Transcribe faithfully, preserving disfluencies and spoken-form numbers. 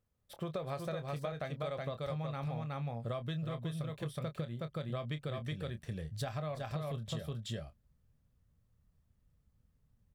ସଂସ୍କୃତ ଭାଷାରେ ଥିବା ତାଙ୍କର ପ୍ରଥମ ନାମ ନାମ ରବୀନ୍ଦ୍ରକୁ ସଂକ୍ଷିପ୍ତ କରି ରବି ରବି କରିଥିଲେ ଯାହାର ଅର୍ଥ ସୂର୍ଯ୍ୟ ସୂର୍ଯ୍ୟ